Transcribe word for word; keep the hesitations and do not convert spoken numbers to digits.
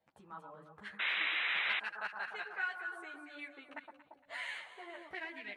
timavoso. Che cosa significa? Però è divertente.